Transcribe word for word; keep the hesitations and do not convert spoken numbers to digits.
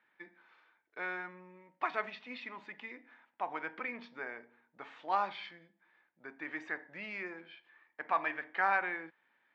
Um, pá, já viste isto e não sei o quê. Pá, bué da prints da, da Flash, da T V sete Dias, é pá, meio da cara.